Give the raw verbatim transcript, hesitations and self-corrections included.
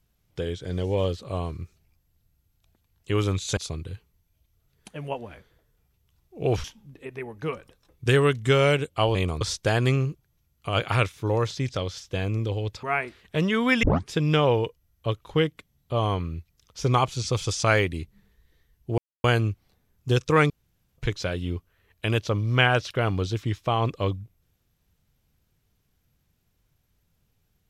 days, and it was um, it was insane Sunday. In what way? Oh, they were good. They were good. I was, you know, standing. Uh, I had floor seats. I was standing the whole time. Right. And you really need to know a quick um, synopsis of society when, when they're throwing picks at you, and it's a mad scramble as if you found a